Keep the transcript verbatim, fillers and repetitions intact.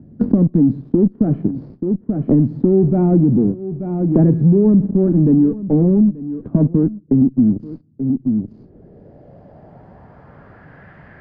something so precious, so precious, and so valuable, so valuable that it's more important than your own comfort and ease. And ease.